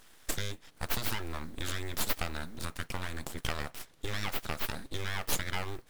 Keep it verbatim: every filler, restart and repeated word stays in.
Czyli, a co ze mną, jeżeli nie przestanę za te kolejne kilka lat? Ile ja stracę? Ile ja przegram